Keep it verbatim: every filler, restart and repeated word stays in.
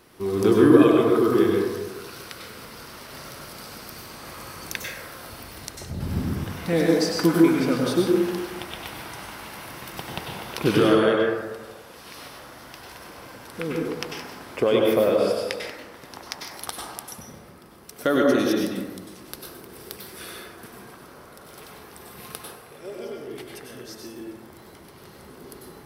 Never out of cooking. Here's cooking some soup. The dry. Drying fast. Very tasty.